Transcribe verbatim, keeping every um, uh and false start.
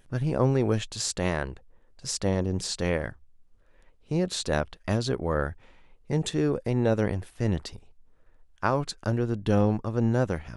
but he only wished to stand, to stand and stare. He had stepped, as it were, into another infinity, out under the dome of another